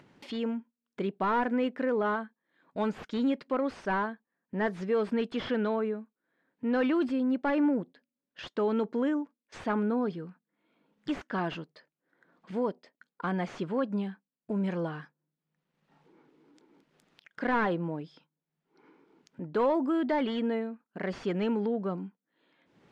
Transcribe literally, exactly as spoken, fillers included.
Фим, три парные крыла, он скинет паруса над звездной тишиною, но люди не поймут, что он уплыл со мною, и скажут: вот она сегодня умерла. Край мой, долгою долиною, росяным лугом,